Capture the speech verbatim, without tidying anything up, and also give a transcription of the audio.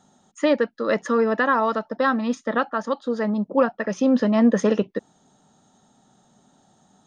Seetõttu, et soovivad ära oodata peaminister Ratase otsuse ning kuulata ka Simsoni enda selgitus.